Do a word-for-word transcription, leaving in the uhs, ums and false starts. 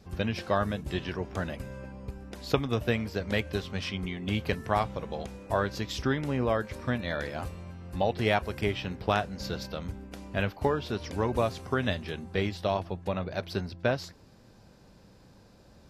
finished garment digital printing. Some of the things that make this machine unique and profitable are its extremely large print area, multi-application platen system, and of course its robust print engine based off of one of Epson's best